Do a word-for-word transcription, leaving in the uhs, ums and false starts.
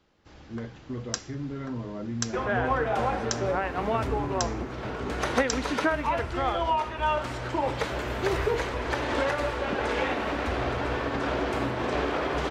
La explotación de la nueva línea. Alright, I'm walking along. Hey, we should try to get across. I'm walking out of school.